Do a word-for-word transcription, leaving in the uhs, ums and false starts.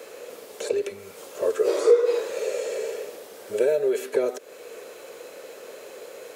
sleeping wardrobes. Then we've got